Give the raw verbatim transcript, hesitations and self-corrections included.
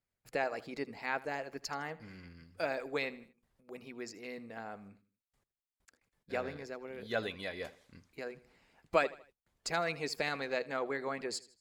that. Like he didn't have that at the time. Mm. Uh, when when he was in um, Yelling, uh, is that what it is? Yelling, yeah, yeah. Mm. Yelling. But telling his family that, no, we're going to